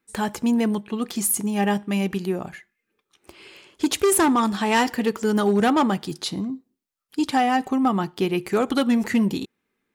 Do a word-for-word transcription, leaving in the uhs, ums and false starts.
tatmin ve mutluluk hissini yaratmayabiliyor. Hiçbir zaman hayal kırıklığına uğramamak için hiç hayal kurmamak gerekiyor. Bu da mümkün değil.